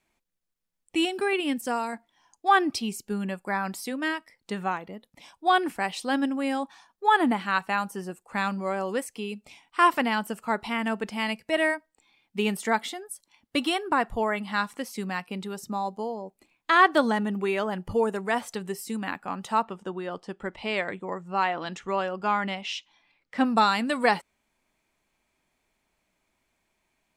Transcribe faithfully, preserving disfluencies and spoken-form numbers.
The ingredients are one teaspoon of ground sumac, divided, one fresh lemon wheel, one and a half ounces of Crown Royal whiskey, half an ounce of Carpano Botanic bitter. The instructions: begin by pouring half the sumac into a small bowl. Add the lemon wheel and pour the rest of the sumac on top of the wheel to prepare your violent royal garnish. Combine the rest